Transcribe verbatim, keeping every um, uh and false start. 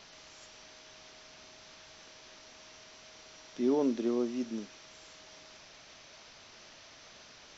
пион древовидный.